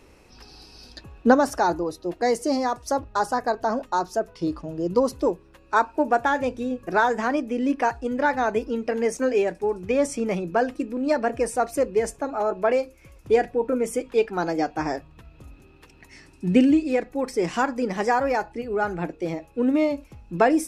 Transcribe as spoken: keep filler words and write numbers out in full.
नमस्कार दोस्तों, कैसे हैं आप सब। आशा करता हूं आप सब ठीक होंगे। दोस्तों आपको बता दें कि राजधानी दिल्ली का इंदिरा गांधी इंटरनेशनल एयरपोर्ट देश ही नहीं बल्कि दुनिया भर के सबसे व्यस्तम और बड़े एयरपोर्टों में से एक माना जाता है। दिल्ली एयरपोर्ट से हर दिन हजारों यात्री उड़ान भरते हैं। उनमें बड़ी